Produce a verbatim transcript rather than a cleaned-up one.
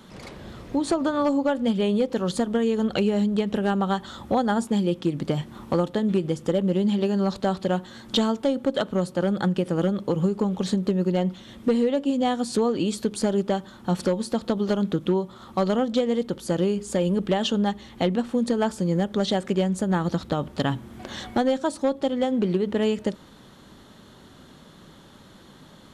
Усалдан алахугар нәхләйне террорсар бирайгын айяһын ден программага он агыс нәхләк килбиде. Олортан билдестере мөрөн хәлеген улактактыра, жаһалта ипот опростарын, анкеталарын ургуй конкурсын төмөгүнән бөһөлө киһнәгы суал ис тупсарыта, автобус тактабылдарын туту, аларар җәләре тупсары, сайынгы пляж онна әлбәк функциялар сыннар площадкадан санагы тактабыттыра. Мандайга сход терелен билбит проекттер